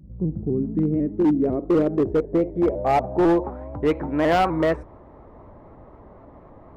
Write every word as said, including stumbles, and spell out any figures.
को खोलते हैं तो यहाँ पे आप देख सकते हैं कि आपको एक नया मैस